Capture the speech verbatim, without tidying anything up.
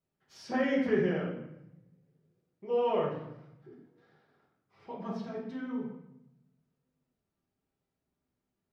Say to him, Lord, what must I do?